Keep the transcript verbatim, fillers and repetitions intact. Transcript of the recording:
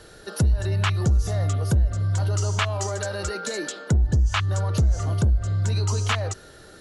Tell these niggas what's happening, what's happening. I dropped the ball right out of the gate. Now I'm trapping, I'm trapping. Nigga quit cap.